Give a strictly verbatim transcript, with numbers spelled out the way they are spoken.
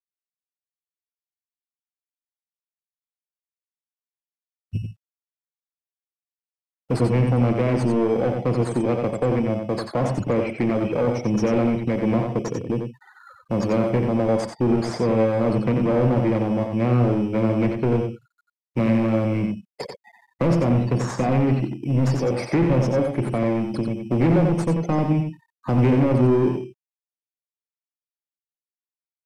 Das ist auf jeden Fall mal geil, so auch das, was du gerade davor genannt hast. Basketball spielen habe ich auch schon sehr lange nicht mehr gemacht tatsächlich. Also wäre auf jeden Fall mal was Cooles, äh, also könnten wir auch mal wieder mal machen, ja, also wenn man möchte. Nein, ähm, ich weiß gar nicht, das ist eigentlich, mir ist es auch später erst aufgefallen, so, wo wir mal gezockt haben, haben wir immer so